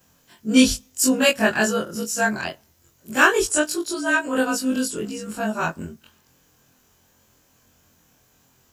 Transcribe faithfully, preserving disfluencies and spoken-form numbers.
nicht zu meckern, also sozusagen gar nichts dazu zu sagen, oder was würdest du in diesem Fall raten?